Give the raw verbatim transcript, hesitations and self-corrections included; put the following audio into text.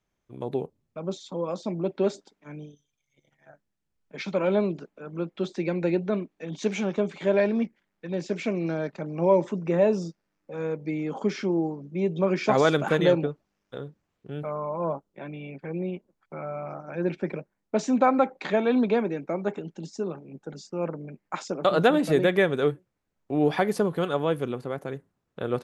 الموضوع. لا بص، هو اصلا بلوت تويست يعني. شاتر ايلاند بلوت تويست جامده جدا. انسبشن كان في خيال علمي، لان انسبشن كان هو المفروض جهاز آه، بيخشوا بيه دماغ الشخص عوالم في تانية احلامه. وكده. اه. مم. اه آه، يعني فاهمني، فهي دي الفكره. بس انت عندك خيال علمي جامد يعني. انت عندك انترستيلر. انترستيلر من احسن الافلام اه اللي ده اتفرجت ماشي، ده عليه. جامد قوي. وحاجه شبه كمان افايفر لو تابعت عليه، يعني لو